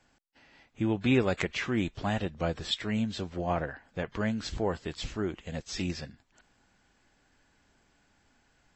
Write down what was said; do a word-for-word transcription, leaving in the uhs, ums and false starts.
He will be like a tree planted by the streams of water that brings forth its fruit in its season.